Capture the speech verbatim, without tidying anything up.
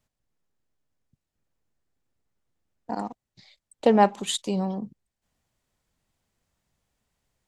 हाँ, फिर मैं पूछती हूँ।